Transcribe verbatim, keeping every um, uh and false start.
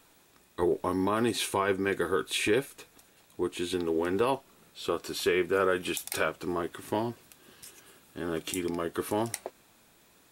a, a minus five megahertz shift, which is in the window. So to save that, I just tap the microphone and I key the microphone.